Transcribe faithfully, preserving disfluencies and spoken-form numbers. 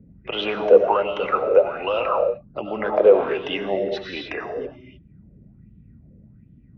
Presenta planta rectangular amb una creu llatina inscrita.